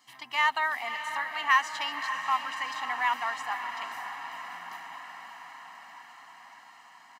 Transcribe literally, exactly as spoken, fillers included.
together, and it certainly has changed the conversation around our supper table.